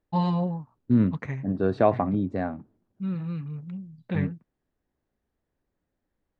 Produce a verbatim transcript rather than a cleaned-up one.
哦嗯，，OK，选择消防役这样。嗯嗯嗯嗯，对，嗯